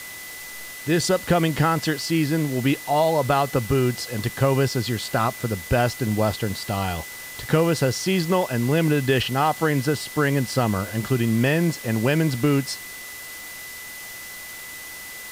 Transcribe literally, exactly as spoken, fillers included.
This upcoming concert season will be all about the boots, and Tecovas is your stop for the best in Western style. Tecovas has seasonal and limited edition offerings this spring and summer, including men's and women's boots,